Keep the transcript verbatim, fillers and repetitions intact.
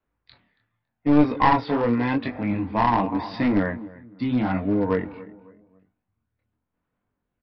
He was also romantically involved with singer Dionne Warwick.